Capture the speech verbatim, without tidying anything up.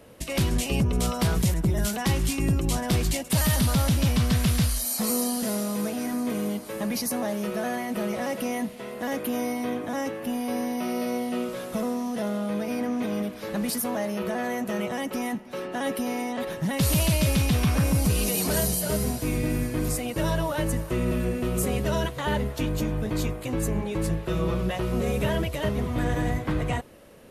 Ambitious and why you gone, tell me again, again, again. Hold on, wait a minute. Ambitious and why you gone, tell me again, again, again. You must so confused, say you don't know what to do, say you don't know how to treat you, but you continue to go back. Now you gotta make up your mind. I got